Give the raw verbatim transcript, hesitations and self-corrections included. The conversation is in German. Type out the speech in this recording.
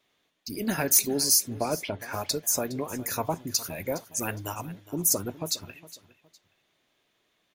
Die inhaltslosesten Wahlplakate zeigen nur einen Krawattenträger, seinen Namen und seine Partei.